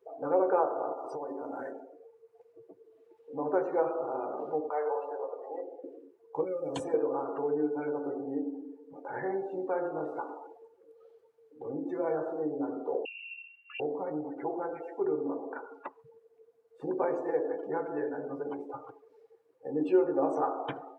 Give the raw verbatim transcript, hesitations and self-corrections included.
なかなかそうはいかない。まあ、私が文科会話をしていたときに、このような制度が導入されたときに、まあ、大変心配しました。土日が休みになると、教会にも教会の来るのか、心配して気が気でなりませんでした。日曜日の朝、